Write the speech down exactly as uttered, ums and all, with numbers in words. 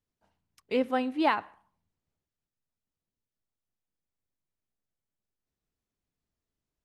Eu vou enviar.